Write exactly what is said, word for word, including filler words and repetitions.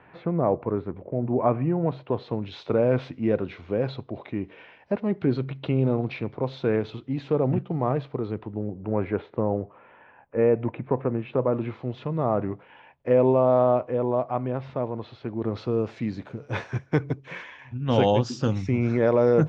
Racional, por exemplo, quando havia uma situação de estresse e era diversa, porque era uma empresa pequena, não tinha processos, isso era muito mais, por exemplo, de um- de uma gestão é, do que propriamente trabalho de funcionário. Ela, ela ameaçava a nossa segurança física. Você acredita? Nossa, Sim, ela